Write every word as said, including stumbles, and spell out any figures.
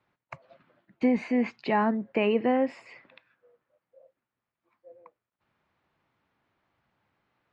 This is John Davis.